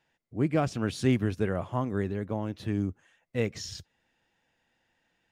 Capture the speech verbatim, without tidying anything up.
We got some receivers that are hungry. They're going to expect